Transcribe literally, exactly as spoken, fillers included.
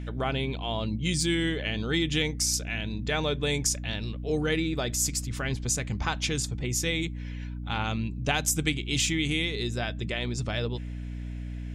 running on Yuzu and Ryujinx and download links and already like sixty frames per second patches for P C. Um, that's the big issue here, is that the game is available